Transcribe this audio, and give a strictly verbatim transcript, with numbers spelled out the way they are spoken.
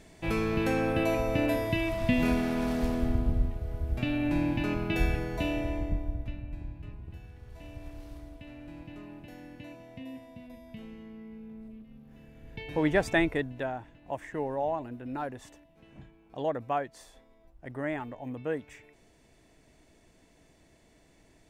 Well, we just anchored uh, offshore island and noticed a lot of boats aground on the beach.